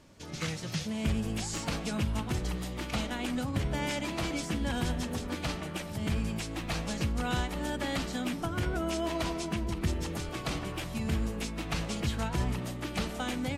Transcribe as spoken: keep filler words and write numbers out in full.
There's a place in your heart, and I know that it is love, and the place was brighter than tomorrow. If you really try, you'll find there